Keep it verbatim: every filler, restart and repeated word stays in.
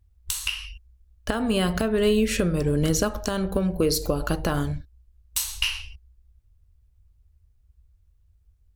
Taamu ya kabiri y'ishomero neeza kutandika omu kwezi kwa kataano.